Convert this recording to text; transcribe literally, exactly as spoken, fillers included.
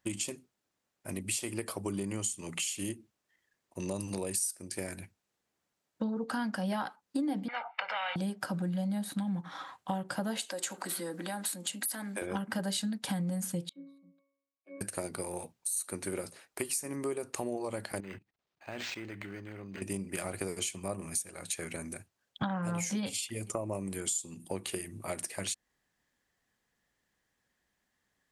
için hani bir şekilde kabulleniyorsun o kişiyi. Ondan dolayı sıkıntı yani. Doğru kanka ya, yine bir noktada aileyi kabulleniyorsun ama arkadaş da çok üzüyor biliyor musun? Çünkü sen Evet. arkadaşını kendin seçiyorsun. Evet kanka, o sıkıntı biraz. Peki senin böyle tam olarak hani her şeyle güveniyorum dediğin bir arkadaşın var mı mesela çevrende? Hani şu Abi kişiye tamam diyorsun. Okeyim artık her şey.